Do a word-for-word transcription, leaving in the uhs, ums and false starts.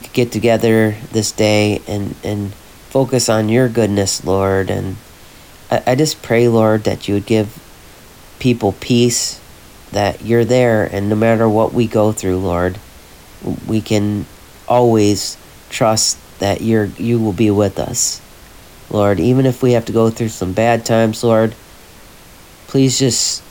get together this day and, and focus on your goodness, Lord. And I, I just pray, Lord, that you would give people peace, that you're there, and no matter what we go through, Lord, we can always trust that you're you will be with us, Lord. Even if we have to go through some bad times, Lord, please just